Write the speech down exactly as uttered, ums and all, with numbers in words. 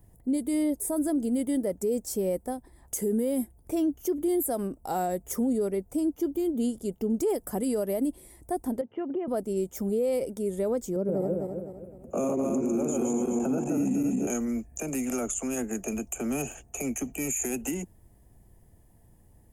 nidu sanzam gi nidun da de che ta thume teng chubdin sam chung yore teng chubdin ri ki tumde khari yore ani ta thanda chubge ba di chungye gi rewa chi yore um um tendi gi lak sungya ge den thume teng chubdin shwe di